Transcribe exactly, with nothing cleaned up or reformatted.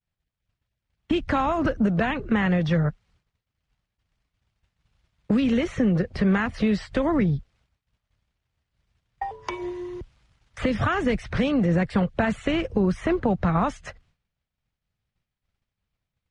He called the bank manager. We listened to Matthew's story. Ces phrases expriment des actions passées au simple past